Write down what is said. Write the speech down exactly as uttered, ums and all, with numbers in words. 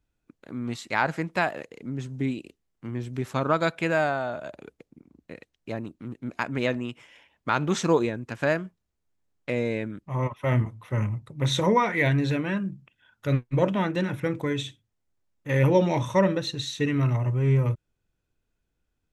مش عارف انت، مش بي مش بيفرجك كده يعني، م- م- يعني ما عندوش رؤية، انت فاهم. آم، اه فاهمك فاهمك، بس هو يعني زمان كان برضو عندنا افلام كويسه. آه، هو مؤخرا بس السينما العربيه